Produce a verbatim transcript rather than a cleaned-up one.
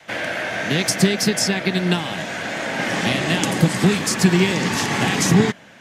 Nix takes it second and nine. And now completes to the edge. That's